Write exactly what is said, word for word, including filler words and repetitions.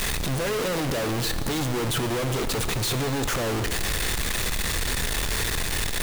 In very early days, these woods were the object of considerable trade.